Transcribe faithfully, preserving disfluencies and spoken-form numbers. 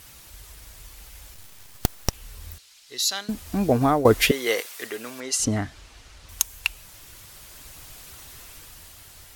Esan mbɔ ho awɔtwe yɛ aduonum esia.